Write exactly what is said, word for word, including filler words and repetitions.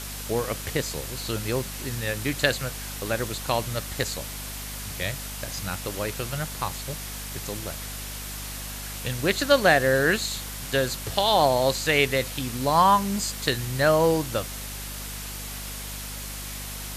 or epistle. So in the Old, in the New Testament, a letter was called an epistle. Okay, that's not the wife of an apostle. It's a letter. In which of the letters does Paul say that he longs to know the